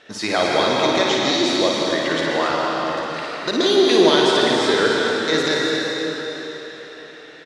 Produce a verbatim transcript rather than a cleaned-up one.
and see how one can catch these fluffy creatures in the wild. The main nuance to consider is that